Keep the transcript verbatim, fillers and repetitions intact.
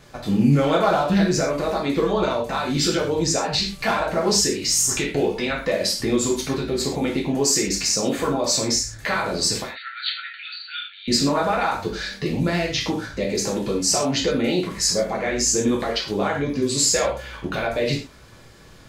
Não é barato realizar um tratamento hormonal, tá? Isso eu já vou avisar de cara pra vocês. Porque, pô, tem a Testo, tem os outros protetores que eu comentei com vocês, que são formulações caras, você faz... Isso não é barato. Tem o médico, tem a questão do plano de saúde também, porque você vai pagar esse exame no particular, meu Deus do céu, o cara pede